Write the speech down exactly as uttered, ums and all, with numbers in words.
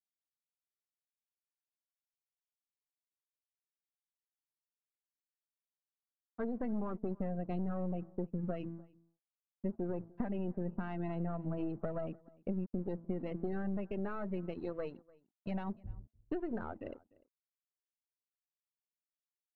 Or just like more patience. Like I know like this is like this is like cutting into the time, and I know I'm late, but like if you can just do this, you know, and like acknowledging that you're late, you know, just acknowledge it.